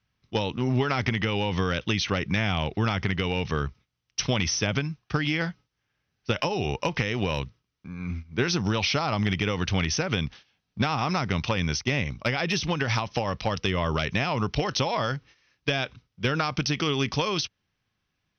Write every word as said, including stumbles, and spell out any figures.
well, we're not going to go over, at least right now, we're not going to go over twenty-seven per year. It's like, oh, okay, well, mm, there's a real shot I'm going to get over twenty-seven. Nah, I'm not going to play in this game. Like, I just wonder how far apart they are right now. And reports are that they're not particularly close.